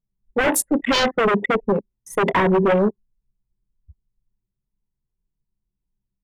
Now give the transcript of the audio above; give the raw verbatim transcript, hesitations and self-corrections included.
"Let's prepare for the picnic," said Abigail.